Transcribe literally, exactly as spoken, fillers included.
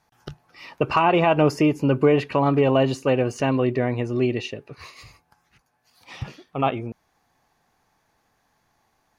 The party had no seats in the British Columbia Legislative Assembly during his leadership. I'm not using